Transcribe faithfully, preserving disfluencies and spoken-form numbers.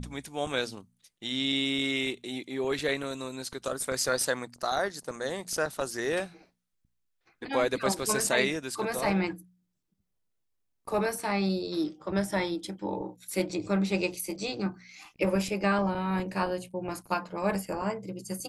Muito bom mesmo. E, e, e hoje aí no, no, no escritório você vai, você vai sair muito tarde também? O que você vai fazer? Não, Depois, depois que então, você como eu sair saí, do como eu saí, escritório? mais- como eu saí, como eu saí, tipo, cedinho, quando eu cheguei aqui cedinho, eu vou chegar lá em casa, tipo, umas quatro horas, sei lá, entrevista assim.